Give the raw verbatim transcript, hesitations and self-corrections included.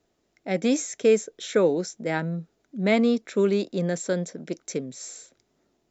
as this case shows there are many truly innocent victims